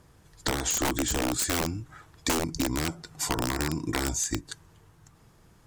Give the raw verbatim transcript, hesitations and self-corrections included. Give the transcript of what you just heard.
Tras su disolución, Tim y Matt formaron Rancid.